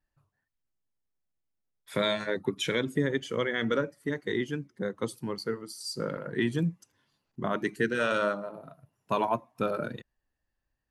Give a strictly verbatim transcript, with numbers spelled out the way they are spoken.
فكنت شغال فيها اتش ار، يعني بدأت فيها كايجنت، ككاستمر سيرفيس ايجنت. بعد كده طلعت